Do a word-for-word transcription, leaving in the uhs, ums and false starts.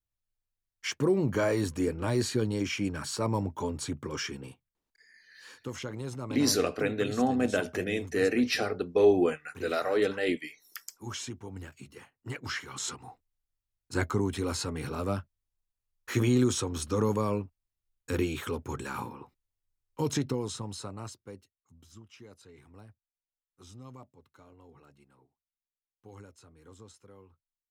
Sprunggeist je najsilnejší na samom konci plošiny. L'isola prende il nome dal tenente Richard Bowen della Royal Navy. Už si po mňa ide. Neušiel som mu. Zakrútila sa mi hlava. Chvíľu som vzdoroval, rýchlo podľahol. Ocitol som sa naspäť v bzučiacej hmle, znova pod kalnou hladinou. Pohľad sa mi rozostrel,